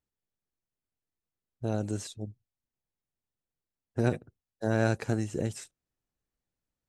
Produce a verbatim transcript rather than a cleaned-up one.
Ja, das schon. Ja, ja, ja, kann ich echt